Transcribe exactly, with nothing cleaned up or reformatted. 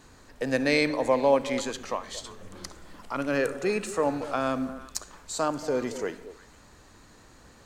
In the name of our Lord Jesus Christ. And I'm going to read from um, Psalm thirty-three.